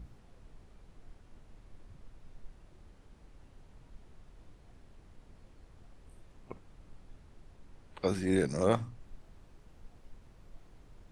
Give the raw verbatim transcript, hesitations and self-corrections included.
Brasilien, oder?